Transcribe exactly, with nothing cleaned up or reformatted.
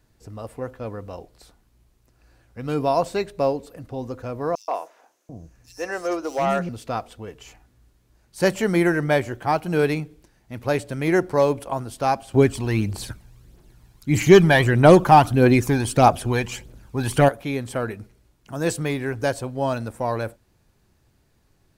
the muffler cover bolts. Remove all six bolts and pull the cover off. Then remove the wires from the stop switch. Set your meter to measure continuity and place the meter probes on the stop switch leads. You should measure no continuity through the stop switch with the start key inserted. On this meter, that's a one in the far left.